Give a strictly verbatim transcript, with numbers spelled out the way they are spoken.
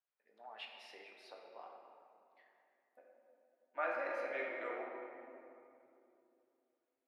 Eu não acho que seja o celular. Mas é isso, amigo. Eu